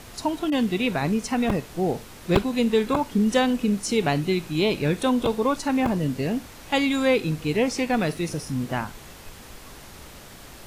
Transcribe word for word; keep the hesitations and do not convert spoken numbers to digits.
청소년들이 많이 참여했고 외국인들도 김장김치 만들기에 열정적으로 참여하는 등 한류의 인기를 실감할 수 있었습니다.